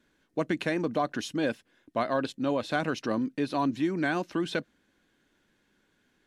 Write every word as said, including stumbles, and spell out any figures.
What Became of Doctor Smith by artist Noah Satterstrom is on view now through September.